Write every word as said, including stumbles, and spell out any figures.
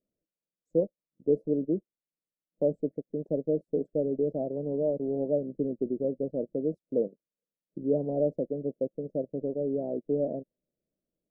So this will be first reflecting surface, तो इसका radius are one होगा और वो होगा infinity because the surface is plane. ये हमारा सेकंड रिफ्लेक्टिंग सरफेस होगा, ये आर टू है एंड